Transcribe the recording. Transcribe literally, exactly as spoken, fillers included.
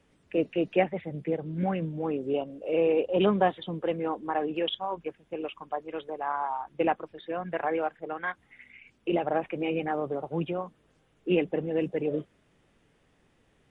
que, que, que hace sentir muy, muy bien. Eh, el Ondas es un premio maravilloso que ofrecen los compañeros de la, de la profesión de Radio Barcelona y la verdad es que me ha llenado de orgullo y el premio del periodista